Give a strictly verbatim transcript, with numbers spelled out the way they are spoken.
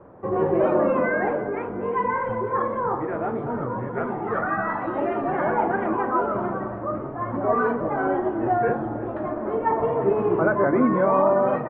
Mira, Dami, Dami, mira. Hola, cariño.